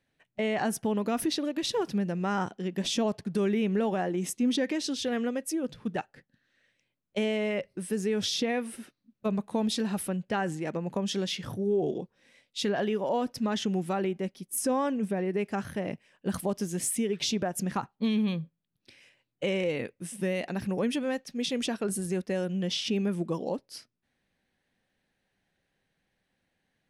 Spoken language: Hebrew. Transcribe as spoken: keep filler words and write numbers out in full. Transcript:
אז פורנוגרפיה של רגשות מדמה רגשות גדולים, לא ריאליסטיים, שהקשר שלהם למציאות הוא דק. וזה יושב במקום של הפנטזיה, במקום של השחרור, של לראות משהו מובא לידי קיצון, ועל ידי כך לחוות איזה סיר רגשי בעצמך. ואנחנו רואים שבאמת מי שנמשך על זה זה יותר נשים מבוגרות.